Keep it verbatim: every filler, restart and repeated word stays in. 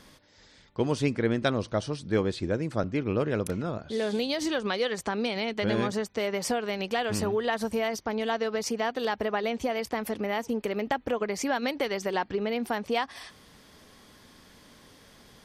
¿Cómo se incrementan los casos de obesidad infantil, Gloria López Navas? Los niños y los mayores también, ¿eh? Tenemos ¿Eh? este desorden. Y claro, mm. según la Sociedad Española de Obesidad, la prevalencia de esta enfermedad incrementa progresivamente desde la primera infancia